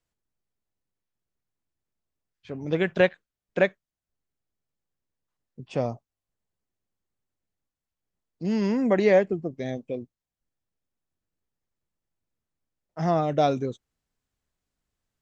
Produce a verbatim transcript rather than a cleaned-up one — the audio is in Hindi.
देखिए ट्रैक ट्रैक। अच्छा। हम्म बढ़िया है, चल सकते हैं, चल। हाँ डाल दे उसको।